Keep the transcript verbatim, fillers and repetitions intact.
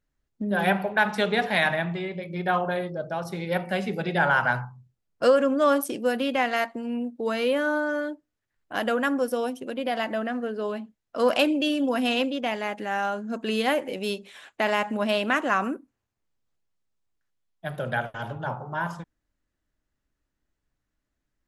Giờ Ừ. em cũng đang chưa biết hè này em đi định đi đâu đây. Đợt đó chị em thấy chị vừa đi Đà Lạt à? Ừ đúng rồi, chị vừa đi Đà Lạt ừ, cuối ờ, ờ, đầu năm vừa rồi, chị vừa đi Đà Lạt đầu năm vừa rồi. Ừ em đi mùa hè em đi Đà Lạt là hợp lý đấy, tại vì Đà Lạt mùa hè mát lắm. Em tưởng Đà Lạt lúc nào cũng mát.